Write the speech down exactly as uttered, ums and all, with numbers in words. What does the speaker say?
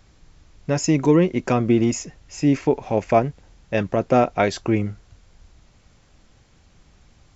Nasi Goreng Ikan Bilis Seafood Hor Fun and Prata Ice Cream